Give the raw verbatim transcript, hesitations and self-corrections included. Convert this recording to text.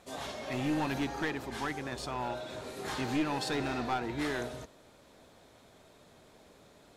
and you want to get credit for breaking that song, if you don't say nothing about it here,